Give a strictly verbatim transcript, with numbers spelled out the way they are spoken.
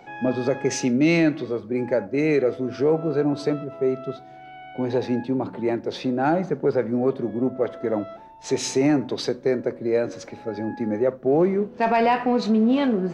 mas os aquecimentos, as brincadeiras, os jogos eram sempre feitos com essas vinte e uma crianças finais. Depois havia um outro grupo, acho que eram sessenta ou setenta crianças que faziam um time de apoio. Trabalhar com os meninos